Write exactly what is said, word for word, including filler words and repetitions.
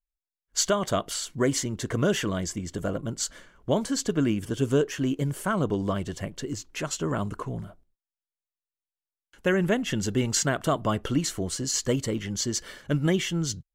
Startups racing to commercialise these developments want us to believe that a virtually infallible lie detector is just around the corner. Their inventions are being snapped up by police forces, state agencies, and nations